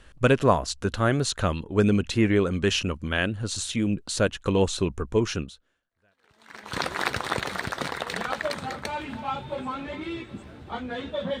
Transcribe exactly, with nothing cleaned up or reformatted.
But at last the time has come when the material ambition of man has assumed such colossal proportions